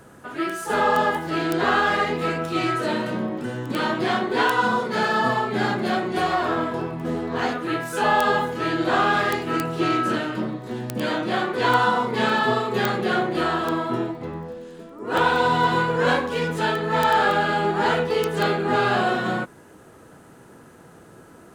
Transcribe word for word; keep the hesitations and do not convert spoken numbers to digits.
Creep softly like a kitten, meow, meow, meow, meow, meow, meow, meow. I creep softly like a kitten, meow, meow, meow, meow, meow, meow, meow. Run, run, kitten, run, run, kitten, run.